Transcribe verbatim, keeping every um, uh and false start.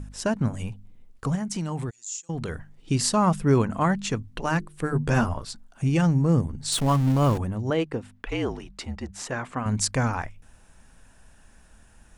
Suddenly, glancing over his shoulder, he saw through an arch of black fir boughs a young moon swung low in a lake of palely tinted saffron sky.